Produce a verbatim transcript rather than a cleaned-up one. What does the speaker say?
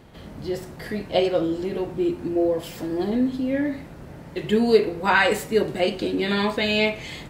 just create a little bit more fun here. Do it while it's still baking, you know what I'm saying?